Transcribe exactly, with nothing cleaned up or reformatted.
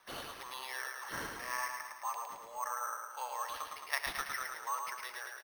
a souvenir, a snack, a bottle of water, or something extra during lunch or dinner.